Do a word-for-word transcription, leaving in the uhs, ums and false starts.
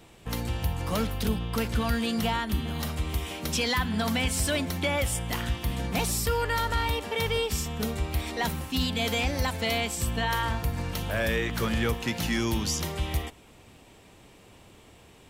Col trucco e con l'inganno ce l'hanno messo in testa, nessuno ha mai previsto la fine della festa. E con gli occhi chiusi